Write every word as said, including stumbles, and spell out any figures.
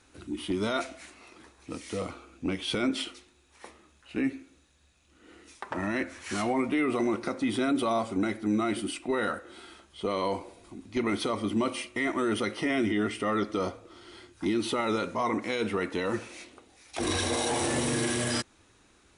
You see that? That uh, makes sense. See? Alright, now what I want to do is I'm going to cut these ends off and make them nice and square. So give myself as much antler as I can here. Start at the, the inside of that bottom edge right there.